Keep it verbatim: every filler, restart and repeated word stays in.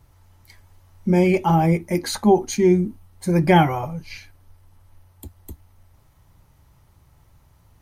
May I escort you to the garage?